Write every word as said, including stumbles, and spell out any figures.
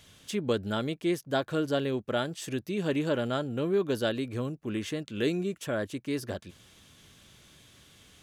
ची बदनामी केस दाखल जाले उपरांत श्रुती हरिहरनान नव्यो गजाली घेवन पुलिशेंत लैंगीक छळाची केस घातली.